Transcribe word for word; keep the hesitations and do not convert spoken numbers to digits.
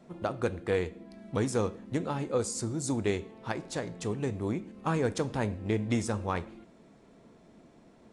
đã gần kề. Bấy giờ, những ai ở xứ Giu-đê hãy chạy trốn lên núi, ai ở trong thành nên đi ra ngoài,